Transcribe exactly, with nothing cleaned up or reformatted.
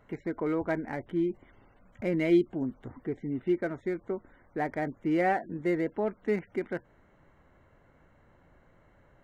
que se colocan aquí N I puntos, que significa, ¿no es cierto?, la cantidad de deportes que